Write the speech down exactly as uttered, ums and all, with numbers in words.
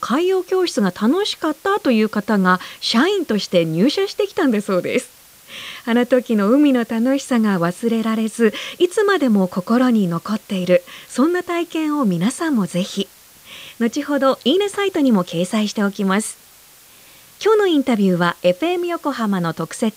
海洋教室が楽しかったという方が社員として入社してきたんだそうです。あの時の海の楽しさが忘れられず、いつまでも心に残っている、そんな体験を皆さんもぜひ。後ほどいいねサイトにも掲載しておきます。今日のインタビューは エフエム 横浜の特設